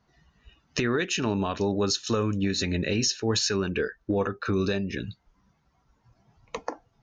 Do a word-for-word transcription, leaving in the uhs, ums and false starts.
The original model was flown using an Ace four-cylinder, water-cooled engine.